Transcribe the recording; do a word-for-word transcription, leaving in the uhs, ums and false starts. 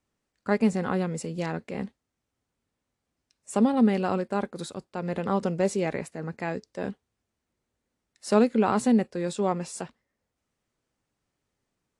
Kaiken sen ajamisen jälkeen. Samalla meillä oli tarkoitus ottaa meidän auton vesijärjestelmä käyttöön. Se oli kyllä asennettu jo Suomessa,